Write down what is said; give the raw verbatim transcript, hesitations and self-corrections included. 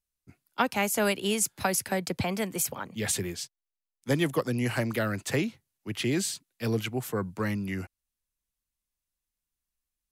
Okay, so it is postcode dependent, this one? Yes, it is. Then you've got the new home guarantee, which is eligible for a brand new